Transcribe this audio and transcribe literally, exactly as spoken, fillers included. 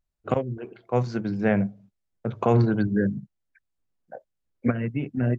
القفز القفز بالزانة. القفز بالزانة. ما هي دي ما هي